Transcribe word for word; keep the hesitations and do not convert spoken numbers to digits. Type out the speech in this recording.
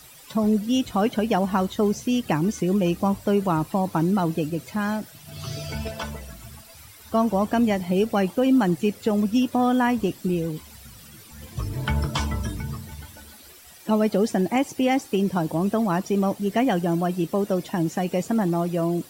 同意採取有效措施減少美國對華貨品貿易逆差。剛果今日起為居民接種伊波拉疫苗。各位早晨 ，S B S 電台廣東話節目，而家由楊慧儀報道詳細嘅新聞內容。